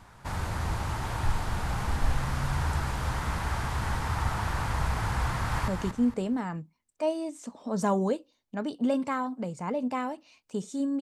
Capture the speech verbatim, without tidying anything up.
Thời kỳ kinh tế mà cái dầu ấy nó bị lên cao, đẩy giá lên cao ấy, thì khi